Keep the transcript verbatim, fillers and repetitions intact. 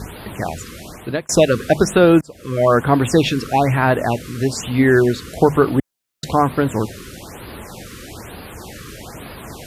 The next set of episodes are conversations I had at this year's corporate conference or